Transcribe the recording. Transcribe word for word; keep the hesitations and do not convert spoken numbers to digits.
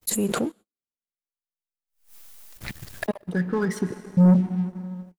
C'est tout. D'accord, et c'est